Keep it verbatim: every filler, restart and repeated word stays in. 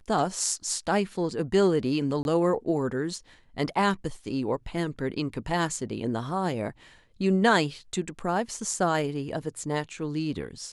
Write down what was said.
thus stifled ability in the lower orders and apathy or pampered incapacity in the higher, unite to deprive society of its natural leaders.